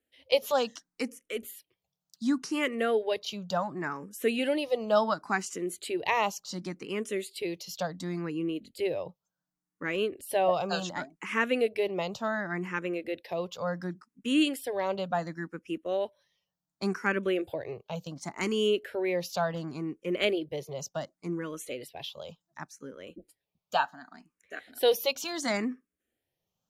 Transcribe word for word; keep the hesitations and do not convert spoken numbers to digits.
It's like it's it's you can't know what you don't know. So you don't even know what questions to ask to get the answers to to start doing what you need to do. Right? So, I mean, right. having a good mentor and having a good coach or a good being surrounded by the group of people, incredibly important, I think, to any career starting in, in any business, but in real estate especially. Absolutely. Definitely. Definitely. So six years in,